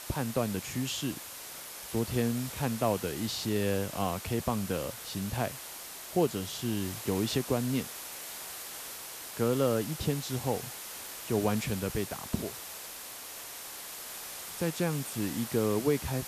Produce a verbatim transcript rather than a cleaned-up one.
判断的趋势，昨天看到的一些啊、呃、K 棒的形态，或者是有一些观念，隔了一天之后，就完全的被打破。在这样子一个未开